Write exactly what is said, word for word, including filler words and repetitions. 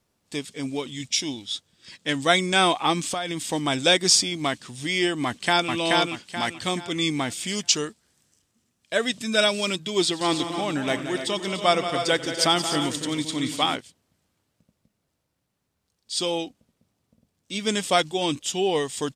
in what you choose. And right now, I'm fighting for my legacy, my career, my catalog, my, catalog, my company, my future. Everything that I want to do is around the corner. Like, we're talking about a projected time frame of twenty twenty-five. So even if I go on tour for